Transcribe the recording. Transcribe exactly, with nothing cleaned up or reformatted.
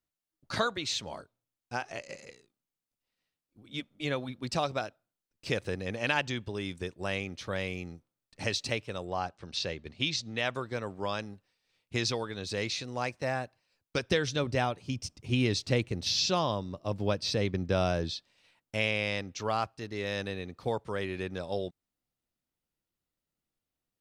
Kirby Smart. Uh, you you know, we, we talk about Kiffin, and, and I do believe that Lane Train has taken a lot from Saban. He's never going to run his organization like that, but there's no doubt he he has taken some of what Saban does and dropped it in and incorporated it into old